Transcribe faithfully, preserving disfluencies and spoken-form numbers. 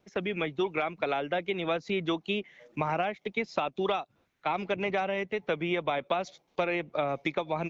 सभी मजदूर ग्राम कलालदा के निवासी जो कि महाराष्ट्र के सातुरा काम करने जा रहे थे, तभी ये बाईपास पर पिकअप वाहन